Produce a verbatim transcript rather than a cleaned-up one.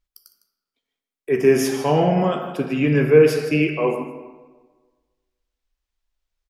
It is home to the University of